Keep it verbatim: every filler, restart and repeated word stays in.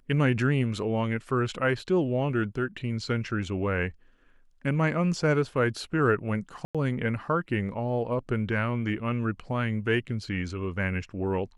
In my dreams along at first I still wandered thirteen centuries away, and my unsatisfied spirit went calling and harking all up and down the unreplying vacancies of a vanished world.